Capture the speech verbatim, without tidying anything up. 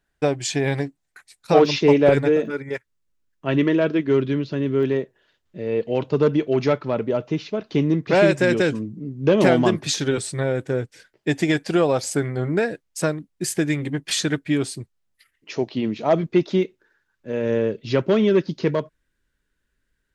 Güzel bir şey yani, O karnım toklayana şeylerde, kadar ye. animelerde gördüğümüz hani böyle e, ortada bir ocak var, bir ateş var. Kendin pişirip Evet, evet, evet. yiyorsun. Değil mi o Kendin mantık? pişiriyorsun, evet, evet. Eti getiriyorlar senin önüne. Sen istediğin gibi pişirip yiyorsun. Çok iyiymiş. Abi peki e, Japonya'daki kebap